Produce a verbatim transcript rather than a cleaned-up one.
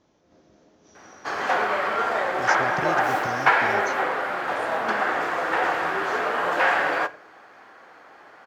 посмотреть джи ти эй пять